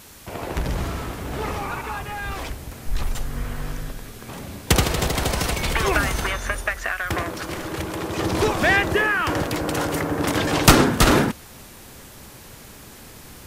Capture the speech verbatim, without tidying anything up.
Advise, we have suspects out our vault. Man down!